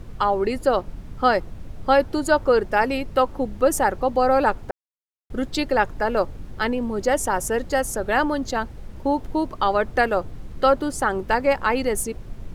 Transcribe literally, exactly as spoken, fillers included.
आवडीचो हय हय तूं जो करताली तो खुब्ब सारको बरो लागता रुचीक लागतालो आनी म्हज्या सासरच्या सगळ्या मनशांक खूब खूब आवडटालो तो तूं सांगता गे आई रेसिपी